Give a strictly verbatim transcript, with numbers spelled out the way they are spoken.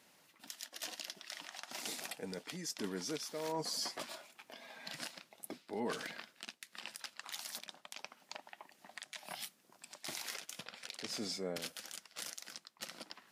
And the piece de resistance, the board. This is uh,